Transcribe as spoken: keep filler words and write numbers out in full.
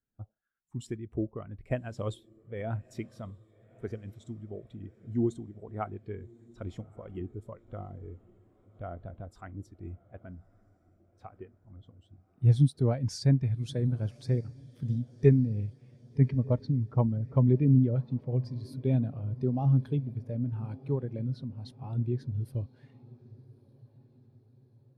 fuldstændig epokegørende. Det kan altså også være ting som for eksempel inden for studie, hvor de, jurastudie, hvor de har lidt øh, tradition for at hjælpe folk, der, øh, der, der, der er trængende til det, at man tager den, om man så må sige. Jeg synes, det var interessant, det her du sagde med resultater, fordi den, øh, den kan man godt sådan komme, komme lidt ind i også i forhold til de studerende, og det er jo meget håndgribeligt, hvis der man har gjort et eller andet, som har sparet en virksomhed for